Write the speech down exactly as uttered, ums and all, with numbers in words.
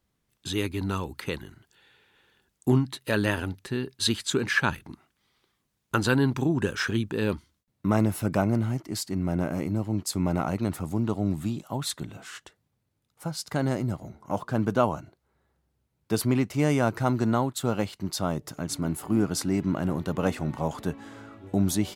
sehr genau kennen. Und er lernte, sich zu entscheiden. An seinen Bruder schrieb er: »Meine Vergangenheit ist in meiner Erinnerung zu meiner eigenen Verwunderung wie ausgelöscht. Fast keine Erinnerung, auch kein Bedauern. Das Militärjahr kam genau zur rechten Zeit, als mein früheres Leben eine Unterbrechung brauchte, um sich